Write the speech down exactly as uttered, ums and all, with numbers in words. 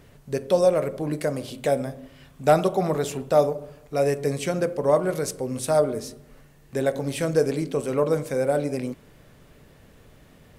de toda la República Mexicana, dando como resultado la detención de probables responsables de la comisión de delitos del orden federal y del